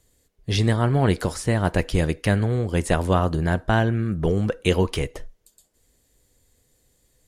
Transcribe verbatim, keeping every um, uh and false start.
Généralement les corsaires attaquaient avec canons, réservoirs de napalm, bombes et roquettes.